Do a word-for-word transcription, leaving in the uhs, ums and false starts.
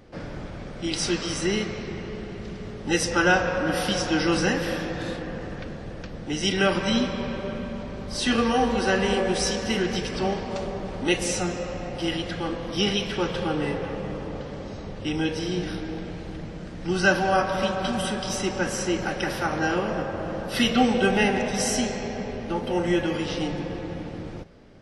Il se disait, n'est-ce pas là le fils de Joseph? Mais il leur dit, sûrement vous allez me citer le dicton, médecin, guéris-toi, guéris-toi toi-même, et me dire, nous avons appris tout ce qui s'est passé à Capharnaüm, fais donc de même ici, dans ton lieu d'origine.